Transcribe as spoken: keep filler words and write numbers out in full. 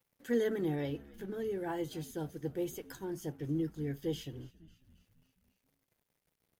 Preliminary, familiarize yourself with the basic concept of nuclear fission.